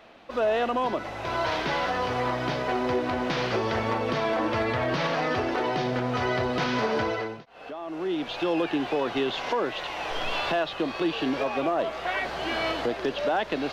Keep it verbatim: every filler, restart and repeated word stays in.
In a moment. John Reeves still looking for his first pass completion of the night. Quick pitch back, and this